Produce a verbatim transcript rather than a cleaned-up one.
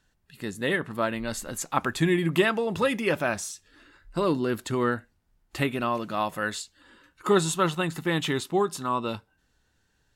because they are providing us this opportunity to gamble and play D F S. Hello, Live Tour, taking all the golfers. Of course, a special thanks to Fanshare Sports and all the